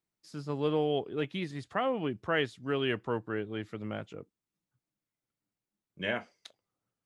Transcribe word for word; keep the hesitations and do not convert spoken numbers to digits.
is a little like he's he's probably priced really appropriately for the matchup. Yeah.